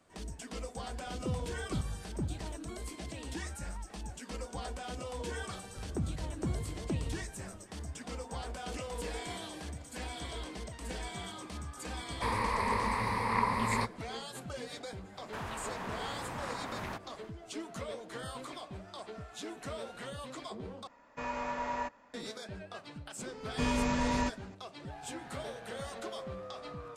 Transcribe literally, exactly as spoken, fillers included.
You gonna wind down low. You gotta move to the beat. Get down. You gonna wind down low. You gotta move to the beat. Get down. You gonna wind down low. Down, down, down, down. I said bounce, baby. Uh, I said bounce, baby. Uh, you go, girl. Come on. Uh, you go, girl. Come on. Uh, baby. Uh, I said bounce, baby. Uh, you go, girl. Come on. Uh,